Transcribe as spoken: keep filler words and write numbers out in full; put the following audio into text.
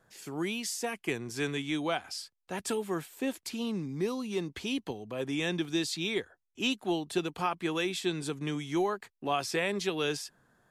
three seconds in the U S That's over fifteen million people by the end of this year, equal to the populations of New York, Los Angeles,